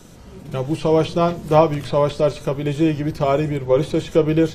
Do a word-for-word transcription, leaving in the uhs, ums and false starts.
Ya bu savaştan daha büyük savaşlar çıkabileceği gibi tarihi bir barış da çıkabilir.